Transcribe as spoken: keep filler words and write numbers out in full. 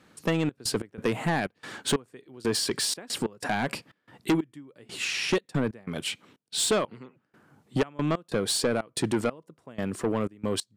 thing in the Pacific that they had. So if it was a successful attack, it would do a shit ton of damage. So, mm-hmm. Yamamoto set out to develop the plan for one of the most